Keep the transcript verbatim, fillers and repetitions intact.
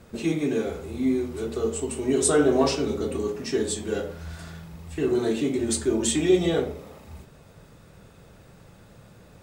Хегеля, и это, собственно, универсальная машина, которая включает в себя фирменное хегелевское усиление.